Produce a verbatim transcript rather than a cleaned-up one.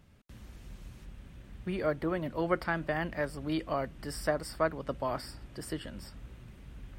We are doing an overtime ban as we are dissatisfied with the boss decisions.